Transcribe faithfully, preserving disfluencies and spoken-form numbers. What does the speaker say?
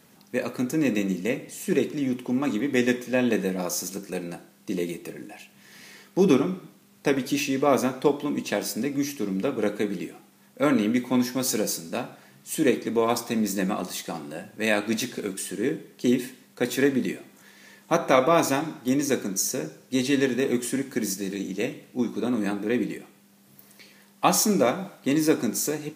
ve akıntı nedeniyle sürekli yutkunma gibi belirtilerle de rahatsızlıklarını dile getirirler. Bu durum tabii kişiyi bazen toplum içerisinde güç durumda bırakabiliyor. Örneğin bir konuşma sırasında sürekli boğaz temizleme alışkanlığı veya gıcık öksürüğü keyif kaçırabiliyor. Hatta bazen geniz akıntısı geceleri de öksürük krizleri ile uykudan uyandırabiliyor. Aslında geniz akıntısı